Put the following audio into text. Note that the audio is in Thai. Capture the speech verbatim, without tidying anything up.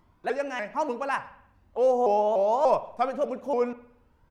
แล้วยังไงห้องมึงปะล่ะโอ้โหถ้าเป็นโทษบุญคุณ